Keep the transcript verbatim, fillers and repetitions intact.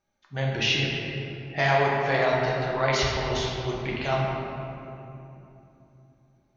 membership, Howard vowed that the racecourse would become